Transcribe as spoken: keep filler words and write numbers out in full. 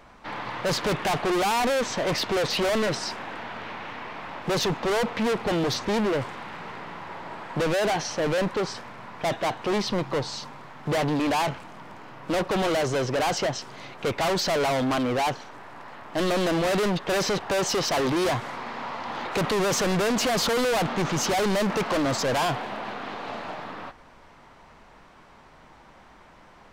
espectaculares explosiones de su propio combustible, de veras eventos cataclísmicos de admirar, no como las desgracias que causa la humanidad, en donde mueren tres especies al día, que tu descendencia solo artificialmente conocerá.